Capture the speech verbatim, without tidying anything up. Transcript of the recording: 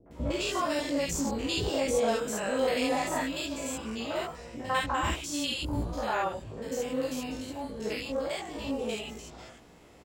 Neste momento eu descobri, quer dizer, eu levei essa mídia disponível na parte cultural. Eu tenho um livro de cultura e poder ter gente.